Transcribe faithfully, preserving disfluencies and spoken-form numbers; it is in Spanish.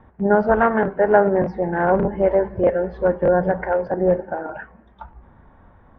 No solamente las mencionadas mujeres dieron su ayuda a la causa libertadora.